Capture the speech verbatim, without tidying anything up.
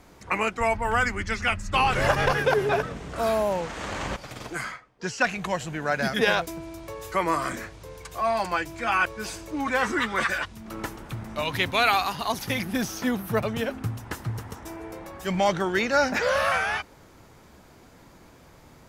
I'm gonna throw up already. We just got started. Oh. The second course will be right after. Yeah. Come on. Oh my God, there's food everywhere. Okay, bud, I'll, I'll take this soup from you. Your margarita?